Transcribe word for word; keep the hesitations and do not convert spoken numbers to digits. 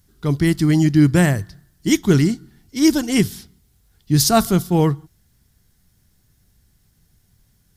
compared to when you do bad. Equally, even if you suffer for